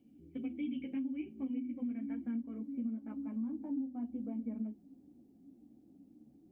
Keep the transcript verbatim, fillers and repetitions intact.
Seperti diketahui, Komisi Pemberantasan Korupsi menetapkan mantan Bupati Banjarnegara